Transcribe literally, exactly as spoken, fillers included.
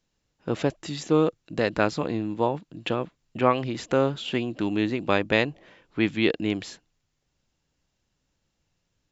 a festival that does not involve drunk drunk hipsters swaying to music by bands with weird names